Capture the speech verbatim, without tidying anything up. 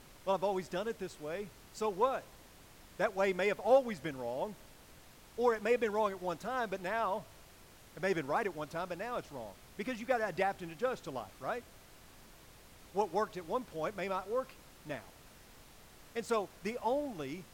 Well, I've always done it this way. So what? That way may have always been wrong, or it may have been wrong at one time, but now, it may have been right at one time, but now it's wrong. Because you've got to adapt and adjust to life, right? What worked at one point may not work now. And so the only